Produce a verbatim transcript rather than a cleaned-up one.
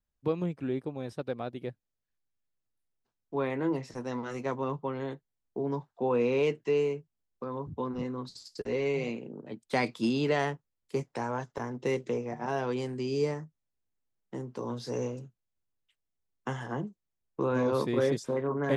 podemos incluir como en esa temática? Bueno, en esa temática podemos poner unos cohetes, podemos poner, no sé, Shakira, que está bastante pegada hoy en día. Entonces, ajá, No, puede, sí, puede sí. ser una,